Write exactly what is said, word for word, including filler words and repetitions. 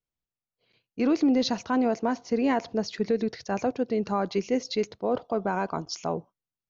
Эрүүл мэндийн шалтгааны улмаас цэргийн албанаас чөлөөлөгдөх залуучуудын тоо жилээс жилд буурахгүй байгааг онцлов.